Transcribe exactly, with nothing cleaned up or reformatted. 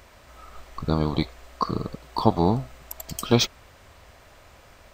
그 다음에 우리 그 커브 클래식